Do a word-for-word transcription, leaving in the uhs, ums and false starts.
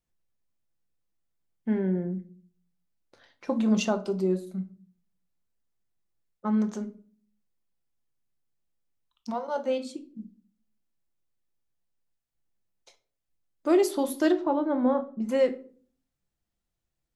Hmm. Çok yumuşaktı diyorsun. Anladım. Vallahi değişik. Böyle sosları falan ama bir de